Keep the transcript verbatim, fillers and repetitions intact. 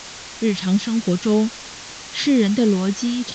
日常生活中，世人的逻辑